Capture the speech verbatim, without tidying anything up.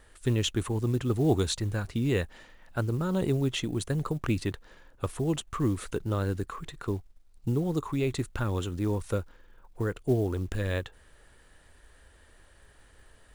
finished before the middle of August in that year, and the manner in which it was then completed affords proof that neither the critical nor the creative powers of the author were at all impaired.